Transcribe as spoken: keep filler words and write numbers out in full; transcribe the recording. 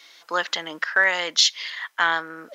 uplift and encourage um,